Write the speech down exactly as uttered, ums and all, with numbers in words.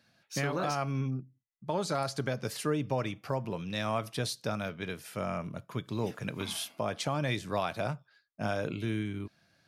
So now, um, Boz asked about the three-body problem. Now, I've just done a bit of um, a quick look, and it was by a Chinese writer, uh, Liu